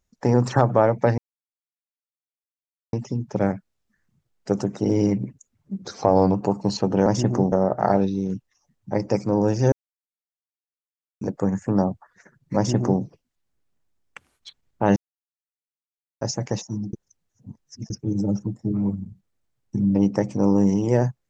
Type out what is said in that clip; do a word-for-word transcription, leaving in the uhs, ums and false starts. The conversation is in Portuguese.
tem um trabalho pra gente entrar. Tanto que, falando um pouquinho sobre, mas, tipo, Uhum. a área de, a tecnologia, depois no final. Mas, Uhum. tipo, a- essa questão de especialização com meio tecnologia.